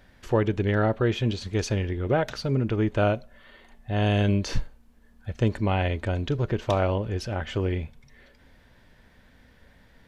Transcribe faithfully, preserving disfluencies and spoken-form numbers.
before I did the mirror operation, just in case I need to go back. So I'm going to delete that. And I think my gun duplicate file is actually